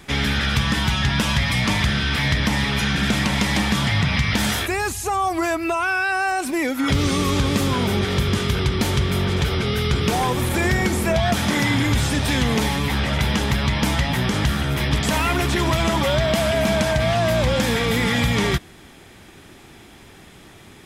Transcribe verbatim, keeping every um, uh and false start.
This song reminds me of you. All the things that we used to do. The time that you went away.